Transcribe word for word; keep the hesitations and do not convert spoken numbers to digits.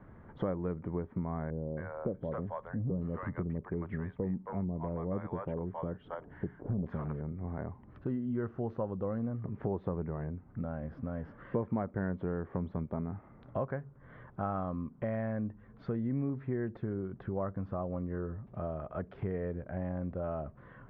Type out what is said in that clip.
So I lived with my uh, stepfather, stepfather mm-hmm. growing up, and pretty much raised me. So on my biological, my biological father's side, it's kind of family in Ohio. So you're full Salvadorian then? I'm full Salvadorian. Nice, nice. Both my parents are from Santana. Okay. Um, and so you moved here to, to Arkansas when you're uh, a kid, and uh,